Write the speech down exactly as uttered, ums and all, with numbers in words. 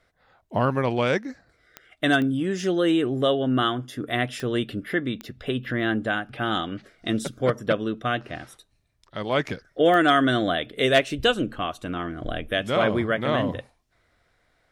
Arm and a leg? An unusually low amount to actually contribute to patreon dot com and support the Double Loop podcast. I like it. Or an arm and a leg. It actually doesn't cost an arm and a leg. That's no, why we recommend no. it.